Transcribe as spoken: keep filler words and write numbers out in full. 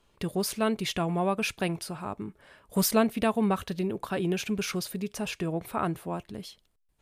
Russland die Staumauer gesprengt zu haben. Russland wiederum machte den ukrainischen Beschuss für die Zerstörung verantwortlich.